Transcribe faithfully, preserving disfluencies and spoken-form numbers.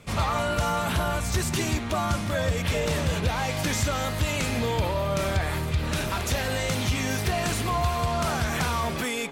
All our hearts just keep on breaking, like there's something more. I'm telling you there's more. I'll be